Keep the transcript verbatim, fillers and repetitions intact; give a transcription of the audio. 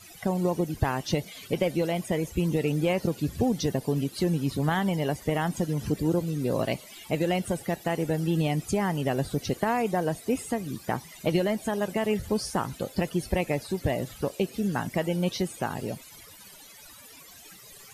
un luogo di pace ed è violenza respingere indietro chi fugge da condizioni disumane nella speranza di un futuro migliore. È violenza scartare bambini e anziani dalla società e dalla stessa vita. È violenza allargare il fossato tra chi spreca il superfluo e chi manca del necessario.